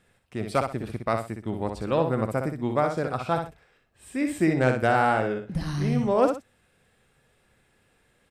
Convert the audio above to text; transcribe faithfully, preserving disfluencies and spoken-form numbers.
כי המשכתי וחיפשתי תגובות שלו, ומצאתי תגובה של אחת, סיסי נדל, די. אימות.